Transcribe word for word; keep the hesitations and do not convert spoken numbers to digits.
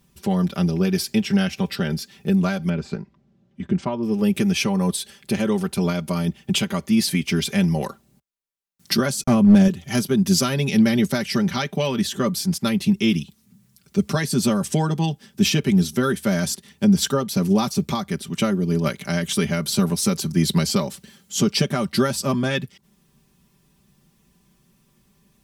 informed on the latest international trends in lab medicine. You can follow the link in the show notes to head over to LabVine and check out these features and more. Dress-A-Med has been designing and manufacturing high-quality scrubs since nineteen eighty. The prices are affordable, the shipping is very fast, and the scrubs have lots of pockets, which I really like. I actually have several sets of these myself. So check out Dress-A-Med.